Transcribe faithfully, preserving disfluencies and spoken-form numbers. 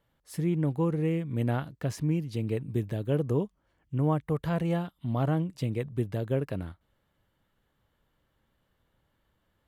ᱥᱨᱤᱱᱚᱜᱚᱨ ᱨᱮ ᱢᱮᱱᱟᱜ ᱠᱟᱥᱢᱤᱨ ᱡᱮᱜᱮᱫ ᱵᱤᱨᱫᱟᱹᱜᱟᱲ ᱫᱚ ᱱᱚᱣᱟ ᱴᱚᱴᱷᱟ ᱨᱮᱭᱟᱜ ᱢᱟᱨᱟᱝ ᱡᱮᱜᱮᱫ ᱵᱤᱨᱫᱟᱹᱜᱟᱲ ᱠᱟᱱᱟ ᱾